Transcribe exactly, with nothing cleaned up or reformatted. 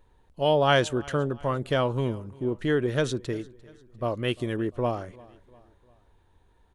All eyes were turned upon Calhoun, who appeared to hesitate about making a reply.